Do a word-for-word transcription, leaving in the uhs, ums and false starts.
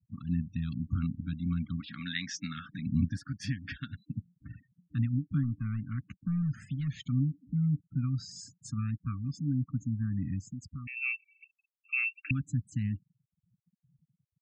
eine der Opern, über die man, glaube ich, am längsten nachdenken und diskutieren kann. Eine Oper in drei Akten, vier Stunden plus zwei Pausen, inklusive eine Essenspause. Kurz erzählt,